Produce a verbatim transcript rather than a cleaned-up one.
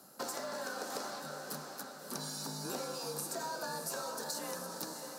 Maybe it's time I told the truth.